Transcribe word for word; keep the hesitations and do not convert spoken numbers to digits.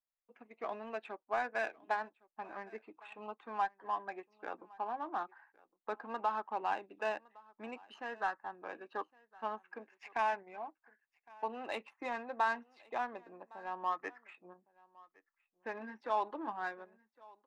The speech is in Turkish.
Tabii ki onun da çok var ve ben, hani, önceki kuşumla tüm vaktimi onunla geçiriyordum falan ama bakımı daha kolay. Bir de minik bir şey zaten, böyle, çok sana sıkıntı çıkarmıyor. Onun eksi yönünü ben hiç görmedim mesela muhabbet kuşunun. Senin hiç oldu mu hayvanın?